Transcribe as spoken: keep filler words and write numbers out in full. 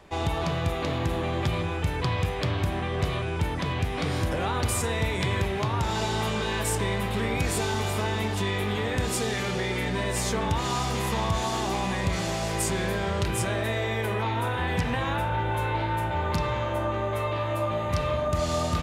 I'm saying what I'm asking, please, I'm thanking you to be this strong for me today, right now.